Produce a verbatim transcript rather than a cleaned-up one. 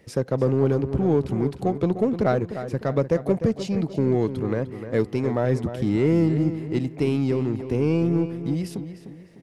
Você acaba não olhando pro outro, muito com, pelo contrário, você acaba até competindo com o outro, né? É, eu tenho mais do que ele, ele tem e eu não tenho, e isso